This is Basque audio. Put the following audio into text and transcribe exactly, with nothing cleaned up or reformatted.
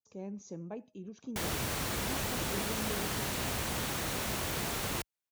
daitezkeen zenbait iruzkin jada.